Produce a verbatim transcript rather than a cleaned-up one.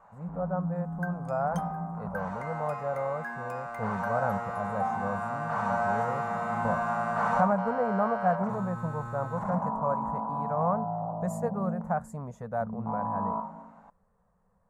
توضیح دادم بهتون و ادامه ماجرا که امیدوارم که ازش راضی بوده باش. تمدن ایلام قدیم رو بهتون گفتم گفتم که تاریخ ایران به سه دوره تقسیم میشه در اون مرحله.